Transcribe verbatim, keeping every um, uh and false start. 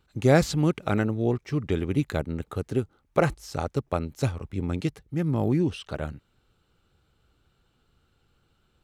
Gas مٔٹ انن وول چُھ ڈلیوری کرنہٕ خٲطرٕ پرٛٮ۪تھ ساتہٕ پنَژہَ رۄپیہِ مٔنگتھ مےٚ مویوٗس کران۔